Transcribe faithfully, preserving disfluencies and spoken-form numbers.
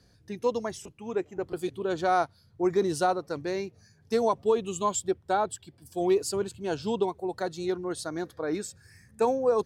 tem toda uma estrutura aqui da prefeitura já organizada também, tem o apoio dos nossos deputados, que são eles que me ajudam a colocar dinheiro no orçamento para isso. Então eu